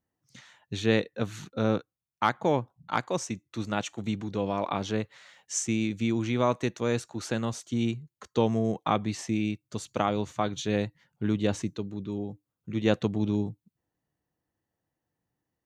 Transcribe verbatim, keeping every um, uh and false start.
že v, uh, ako, ako si tú značku vybudoval a že si využíval tie tvoje skúsenosti k tomu, aby si to spravil fakt, že ľudia si to budú, ľudia to budú